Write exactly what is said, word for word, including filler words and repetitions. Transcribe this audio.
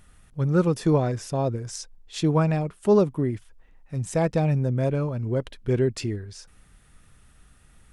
When Little Two-Eyes saw this, she went out full of grief and sat down in the meadow and wept bitter tears.